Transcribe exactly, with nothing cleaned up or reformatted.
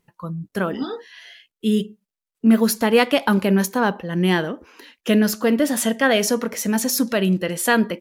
control. Uh-huh. Y me gustaría que, aunque no estaba planeado, que nos cuentes acerca de eso porque se me hace súper interesante.